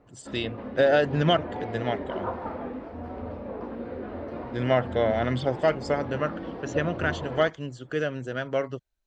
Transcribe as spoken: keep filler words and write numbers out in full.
الصين، آه، الدنمارك الدنمارك اه الدنمارك اه انا مش هتوقعك بصراحه الدنمارك، بس هي ممكن عشان الفايكنجز وكده من زمان برضو،